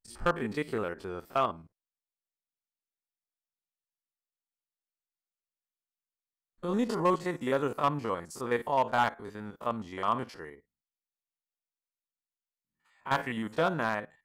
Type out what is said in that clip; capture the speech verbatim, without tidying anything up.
is perpendicular to the thumb. You'll need to rotate the other thumb joints so they fall back within the thumb geometry. After you've done that,